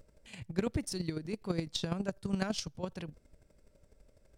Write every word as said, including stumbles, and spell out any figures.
grupicu ljudi koji će onda tu našu potrebu